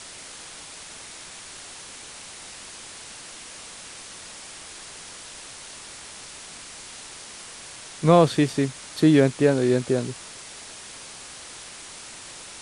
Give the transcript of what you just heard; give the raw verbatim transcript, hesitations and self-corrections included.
No, sí, sí, sí, yo entiendo, yo entiendo.